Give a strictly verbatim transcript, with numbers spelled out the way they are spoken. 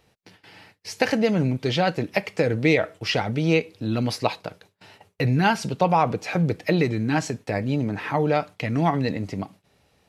استخدم المنتجات الأكثر بيع وشعبية لمصلحتك. الناس بطبعها بتحب تقلد الناس التانيين من حولها كنوع من الانتماء.